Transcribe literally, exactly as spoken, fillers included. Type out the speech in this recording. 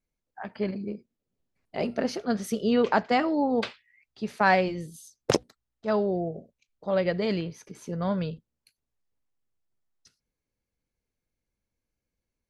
Aquele. É impressionante, assim. E o- até o que faz. Que é o colega dele, esqueci o nome.